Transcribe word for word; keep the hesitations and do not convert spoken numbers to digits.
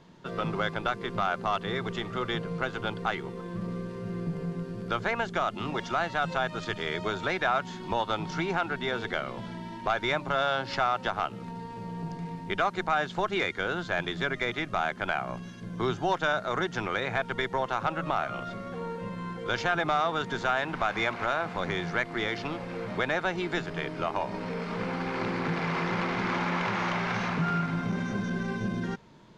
were conducted by a party which included President Ayub. The famous garden, which lies outside the city, was laid out more than three hundred years ago by the Emperor Shah Jahan. It occupies forty acres and is irrigated by a canal, whose water originally had to be brought one hundred miles. The Shalimar was designed by the Emperor for his recreation whenever he visited Lahore.